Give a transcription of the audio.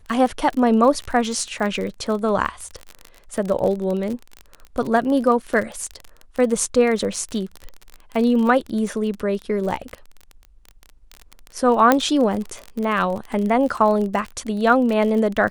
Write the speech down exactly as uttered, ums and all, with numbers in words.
"I have kept my most precious treasure till the last," said the old woman. "But let me go first, for the stairs are steep, and you might easily break your leg." So on she went, now and then calling back to the young man in the dark